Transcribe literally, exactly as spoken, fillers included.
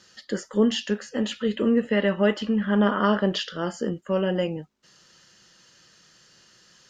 des Grundstücks entspricht ungefähr der heutigen Hannah-Arendt-Straße in voller Länge.